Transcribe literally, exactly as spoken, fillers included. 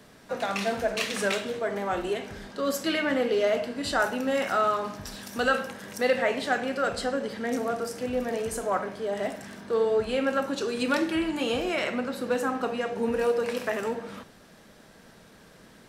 काम धाम करने की ज़रूरत नहीं पड़ने वाली है, तो उसके लिए मैंने लिया है। क्योंकि शादी में मतलब मेरे भाई की शादी है तो अच्छा तो दिखना ही होगा, तो उसके लिए मैंने ये सब ऑर्डर किया है। तो ये मतलब कुछ इवेंट के लिए नहीं है, ये मतलब सुबह शाम कभी आप घूम रहे हो तो ये पहनो।